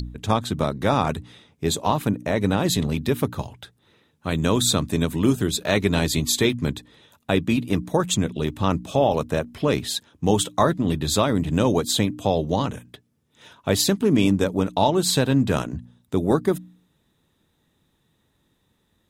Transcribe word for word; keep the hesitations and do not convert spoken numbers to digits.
that talks about God is often agonizingly difficult. I know something of Luther's agonizing statement, "I beat importunately upon Paul at that place, most ardently desiring to know what Saint Paul wanted." I simply mean that when all is said and done, the work of